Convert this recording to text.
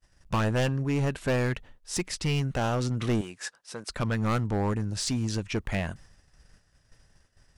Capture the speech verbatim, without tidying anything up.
By then we had fared sixteen thousand leagues since coming on board in the seas of Japan.